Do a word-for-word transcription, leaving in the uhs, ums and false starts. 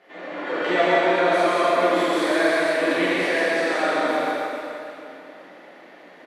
Porque a moderação é um sucesso inteligente.